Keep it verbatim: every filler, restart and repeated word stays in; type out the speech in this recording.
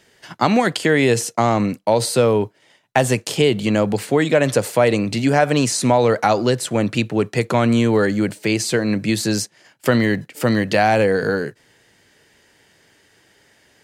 I'm more curious, um, also, as a kid, you know, before you got into fighting, did you have any smaller outlets when people would pick on you or you would face certain abuses from your from your dad or... or